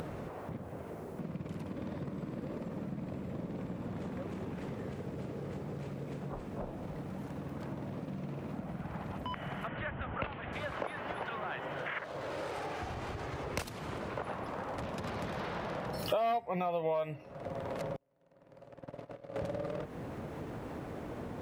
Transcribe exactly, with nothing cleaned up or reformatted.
Oh, another one.